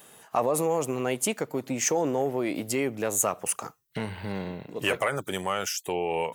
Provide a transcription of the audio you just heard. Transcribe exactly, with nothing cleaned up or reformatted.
а возможно найти какую-то еще новую идею для запуска. Угу. Вот Я так. правильно понимаю, что